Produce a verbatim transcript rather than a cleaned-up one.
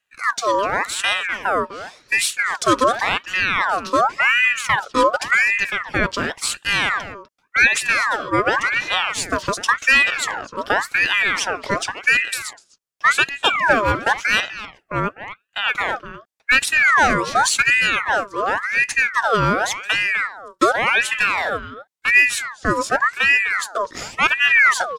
So, it's taking it back now, so in between different projects, and next year we're building a house that has two dinosaurs because the dinosaur culture exists. Was it no, I'm not there. Okay. Next year we'll see over eighteen dollars and why is it down? It is for the first of the dinosaurs.